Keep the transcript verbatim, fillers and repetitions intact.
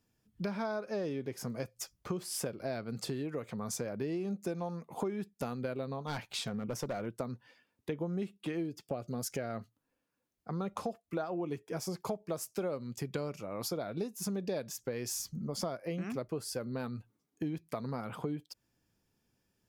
det här är ju liksom ett pusseläventyr då, kan man säga. Det är ju inte någon skjutande eller någon action eller sådär, utan det går mycket ut på att man ska ja, men koppla olika, alltså koppla ström till dörrar och sådär. Lite som i Dead Space, så här enkla mm. pussel men utan de här skjut.